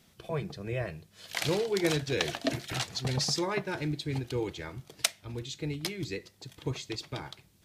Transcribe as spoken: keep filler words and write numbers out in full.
point on the end. And all we're going to do is we're going to slide that in between the door jamb, and we're just going to use it to push this back.